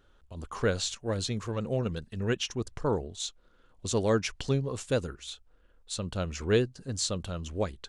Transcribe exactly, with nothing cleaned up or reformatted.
On the crest, rising from an ornament enriched with pearls, was a large plume of feathers, sometimes red and sometimes white.